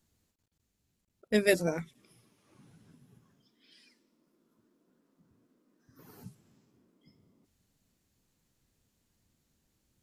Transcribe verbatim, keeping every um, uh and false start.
Es verdad.